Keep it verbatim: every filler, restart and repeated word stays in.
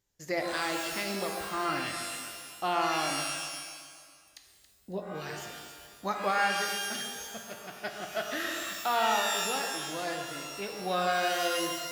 that I came upon. Um, what was it? What was it? uh, what was it? It was